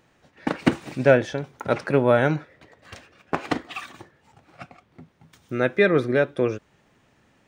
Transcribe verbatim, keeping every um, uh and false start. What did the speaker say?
Дальше открываем. На первый взгляд тоже